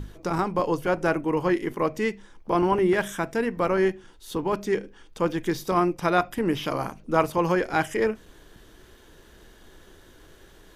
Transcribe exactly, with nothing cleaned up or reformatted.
متهم به عضویت در گروه‌های افراطی به عنوان یک خطری برای ثبات تاجیکستان تلقی می شود. در سالهای اخیر